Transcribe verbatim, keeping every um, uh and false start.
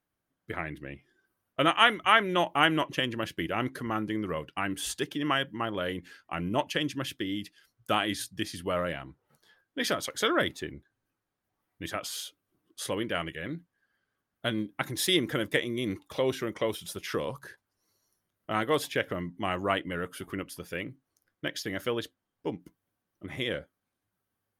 behind me. And I'm I'm not I'm not changing my speed. I'm commanding the road. I'm sticking in my, my lane. I'm not changing my speed. That is this is where I am. And he starts accelerating. And he starts slowing down again. And I can see him kind of getting in closer and closer to the truck. And I go to check on my right mirror because we're coming up to the thing. Next thing, I feel this bump. And here,